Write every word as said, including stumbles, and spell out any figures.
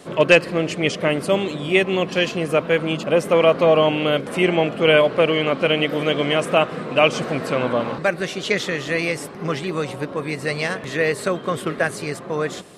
odetchnąć mieszkańcom, jednocześnie zapewnić restauratorom, firmom, które operują na terenie głównego miasta, dalsze funkcjonowanie. Bardzo się cieszę, że jest możliwość wypowiedzenia, że są konsultacje społeczne.